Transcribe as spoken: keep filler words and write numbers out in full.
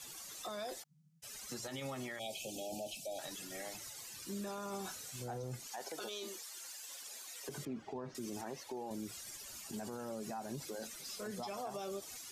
All right. Does anyone here actually know much about engineering? No. no. I, I took I mean, took a few courses in high school and never really got into it. For a job, I would.